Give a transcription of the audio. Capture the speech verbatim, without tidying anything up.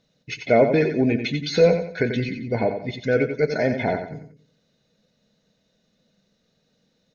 Ich glaube, ohne Piepser könnte ich überhaupt nicht mehr rückwärts einparken.